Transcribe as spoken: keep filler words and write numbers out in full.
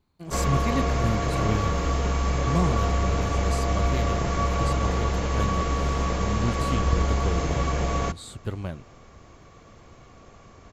Смотрели когда-нибудь, э, мало, наверное, даже если смотрели, кто смотрел когда-нибудь мультфильм такой, э, Супермен?